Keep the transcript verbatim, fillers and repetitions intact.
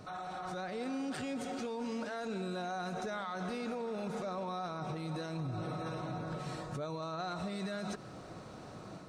فإن خفتم ألا تعدلوا فواحدة فواحدة